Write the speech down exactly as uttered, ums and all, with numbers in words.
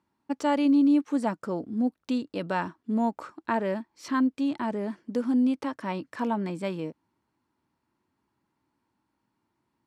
पचारिनीनि फुजाखौ मुक्ति एबा मोक्ष आरो शान्ति आरो दोहोननि थाखाय खालामनाय जायो।